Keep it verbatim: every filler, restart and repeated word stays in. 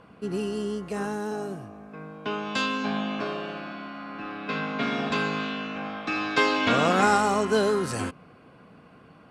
Kaibigan, for all those